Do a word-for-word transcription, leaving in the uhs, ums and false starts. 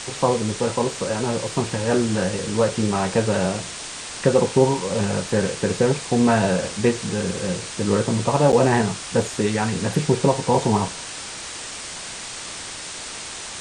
صعب بالنسبه لي خالص، يعني انا اصلا شغال دلوقتي مع كذا كذا دكتور آه، في في ريسيرش، هم بيز في الولايات المتحده وانا هنا، بس يعني ما فيش مشكله في التواصل معاهم.